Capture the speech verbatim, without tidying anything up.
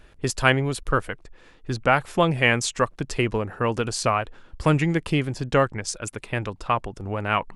His timing was perfect. His back-flung hand struck the table and hurled it aside, plunging the cave into darkness as the candle toppled and went out.